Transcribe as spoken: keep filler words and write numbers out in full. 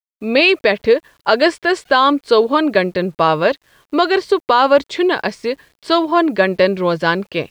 مئی پیٹھٕ اگستس تام ژۄوہن گنٹن پاور مگر سُہ پاور چھُنہٕ اسہِ ژۄوہن گنٹن روزان کینٛہہ۔